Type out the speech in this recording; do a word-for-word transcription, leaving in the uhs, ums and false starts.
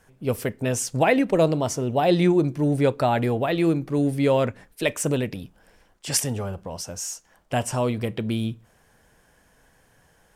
your fitness, while you put on the muscle, while you improve your cardio, while you improve your flexibility. Just enjoy the process. That's how you get to be